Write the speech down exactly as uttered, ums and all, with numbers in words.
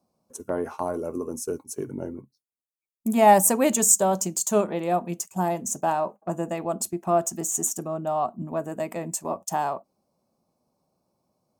It's a very high level of uncertainty at the moment. Yeah, so we're just starting to talk, really, aren't we, to clients about whether they want to be part of this system or not, and whether they're going to opt out.